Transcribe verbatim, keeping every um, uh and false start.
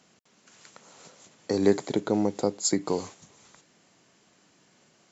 электрика мотоцикла